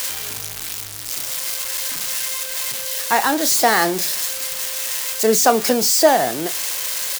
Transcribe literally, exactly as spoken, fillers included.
I understand there is some concern